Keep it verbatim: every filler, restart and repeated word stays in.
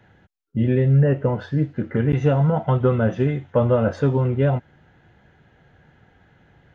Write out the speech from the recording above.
Il n'est ensuite que légèrement endommagé pendant la Seconde Guerre mondiale.